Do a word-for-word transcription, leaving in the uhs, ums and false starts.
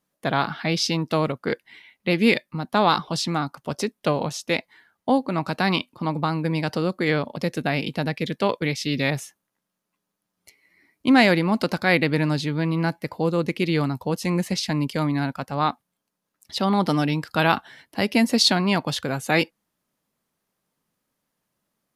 たら配信登録、レビューまたは星マークポチッと押して多くの方にこの番組が届くようお手伝いいただけると嬉しいです。今よりもっと高いレベルの自分になって行動できるようなコーチングセッションに興味のある方は、ショーノートのリンクから体験セッションにお越しください。